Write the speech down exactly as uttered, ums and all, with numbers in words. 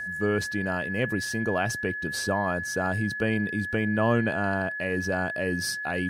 versed in uh, in every single aspect of science. Uh, he's been he's been known uh, as uh, as a